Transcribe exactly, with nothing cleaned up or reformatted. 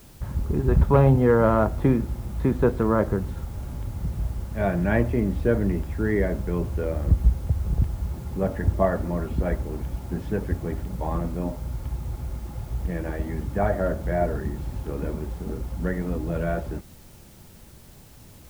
Please explain your uh, two two sets of records. Uh, nineteen seventy-three, I built uh, electric powered motorcycles specifically for Bonneville, and I used Die Hard batteries, so that was uh, regular lead acid.